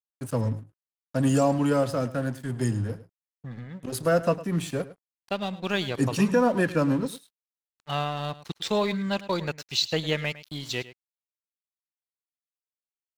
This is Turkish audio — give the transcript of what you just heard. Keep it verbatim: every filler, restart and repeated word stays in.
E, tamam. Hani yağmur yağarsa alternatifi belli. Hı hı. Burası bayağı tatlıymış ya. Tamam, burayı yapalım. Etkinlikte ne yapmayı planlıyorsunuz? Aa, kutu oyunları oynatıp işte yemek yiyecek.